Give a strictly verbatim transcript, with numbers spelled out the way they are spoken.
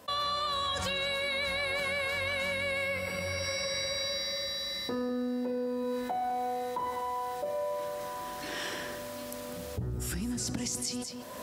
Вы нас простите,